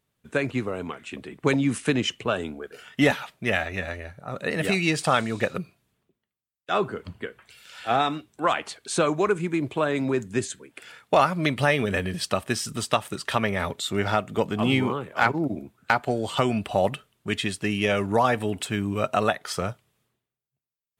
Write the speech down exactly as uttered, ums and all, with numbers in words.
Thank you very much indeed. When you've finished playing with it. Yeah, yeah, yeah, yeah. In a yeah. few years' time, you'll get them. Oh, good, good. Um, right, so what have you been playing with this week? Well, I haven't been playing with any of this stuff. This is the stuff that's coming out. So we've had got the oh, new right. Apple, Apple HomePod, which is the uh, rival to uh, Alexa.